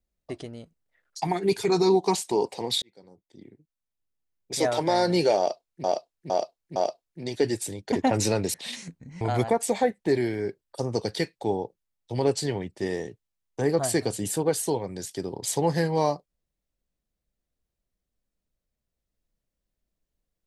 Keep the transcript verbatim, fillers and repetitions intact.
的に。たまに体動かすと楽しいかなっていう。そう、いや、たまわかります。にが、あ、あ、あ、にかげつにいっかいって感じなんです。もう部あ、活入ってる方とか結構友達にもいて、大学生活はいはい。忙しそうなんですけど、その辺は